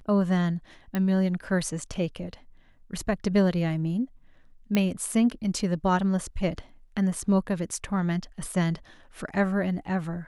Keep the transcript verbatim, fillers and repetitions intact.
Oh then, a million curses take it. Respectability, I mean. May it sink into the bottomless pit, and the smoke of its torment ascend forever and ever.